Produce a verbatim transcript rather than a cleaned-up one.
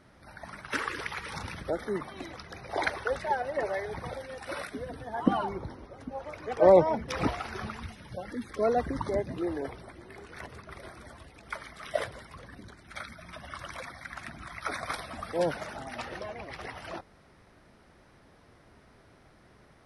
Oh, tapi sekolah tu cek dulu. Oh.